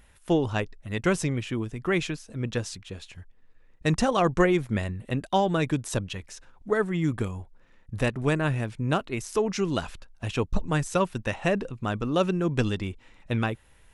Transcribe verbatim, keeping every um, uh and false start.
full height, and addressing Michau with a gracious and majestic gesture, "And tell our brave men, and all my good subjects, wherever you go, that when I have not a soldier left, I shall put myself at the head of my beloved nobility, and my